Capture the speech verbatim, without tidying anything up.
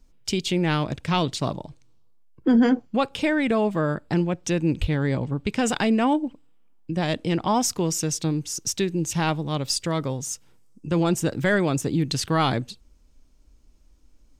teaching now at college level. Mm-hmm. What carried over and what didn't carry over? Because I know that in all school systems, students have a lot of struggles, the ones that very ones that you described.